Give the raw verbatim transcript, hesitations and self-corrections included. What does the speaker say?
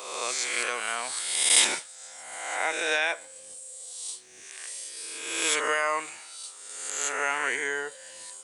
I don't know. After that, there's a round, there's a round right here.